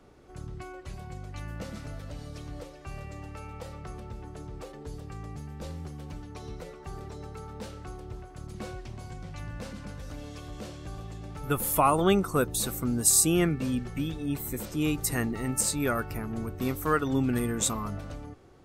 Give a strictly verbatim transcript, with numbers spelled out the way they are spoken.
The following clips are from the C M B B E fifty-eight ten N C R camera with the infrared illuminators on.